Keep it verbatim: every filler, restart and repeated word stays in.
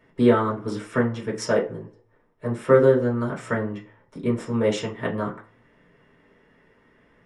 Beyond was a fringe of excitement, and further than that fringe the inflammation had not